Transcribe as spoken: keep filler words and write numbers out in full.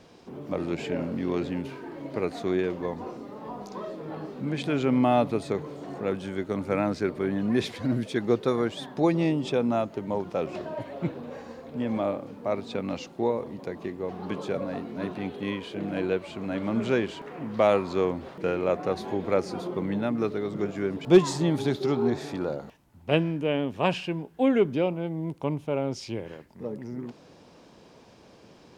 Bardzo się miło z nim pracuje, bo myślę, że ma to, co prawdziwy konferencjer powinien mieć, mianowicie gotowość spłonięcia na tym ołtarzu. Nie ma parcia na szkło i takiego bycia naj, najpiękniejszym, najlepszym, najmądrzejszym. Bardzo te lata współpracy wspominam, dlatego zgodziłem się być z nim w tych trudnych chwilach. Będę waszym ulubionym konferencjerem. Tak.